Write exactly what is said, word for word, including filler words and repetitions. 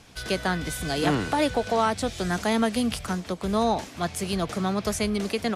聞けたんですが、やっぱりここはちょっと中山元気監督の、まあ、次の熊本戦に向けての